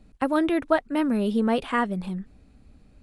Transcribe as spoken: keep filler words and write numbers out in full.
I wondered what memory he might have in him.